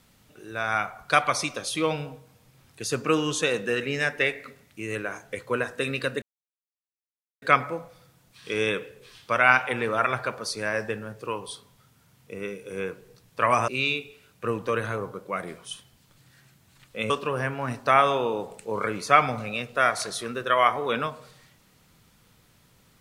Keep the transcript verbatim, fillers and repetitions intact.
La capacitación que se produce desde el INATEC y de las escuelas técnicas de campo eh, para elevar las capacidades de nuestros eh, eh, trabajadores y productores agropecuarios. Eh, nosotros hemos estado o revisamos en esta sesión de trabajo, bueno,